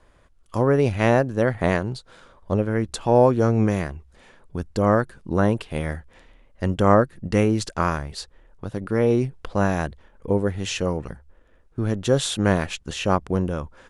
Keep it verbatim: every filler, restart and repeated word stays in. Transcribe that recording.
already had their hands on a very tall young man with dark, lank hair and dark, dazed eyes, with a gray plaid over his shoulder, who had just smashed the shop window